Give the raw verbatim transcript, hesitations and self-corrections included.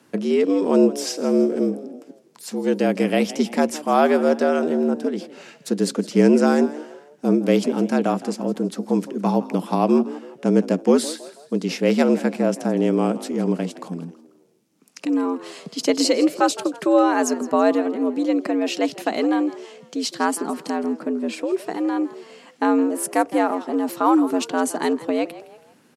geben und ähm, im Zuge der Gerechtigkeitsfrage wird dann eben natürlich zu diskutieren sein, ähm, welchen Anteil darf das Auto in Zukunft überhaupt noch haben, damit der Bus und die schwächeren Verkehrsteilnehmer zu ihrem Recht kommen. Genau. Die städtische Infrastruktur, also Gebäude und Immobilien, können wir schlecht verändern. Die Straßenaufteilung können wir schon verändern. Ähm, es gab ja auch in der Fraunhofer Straße ein Projekt,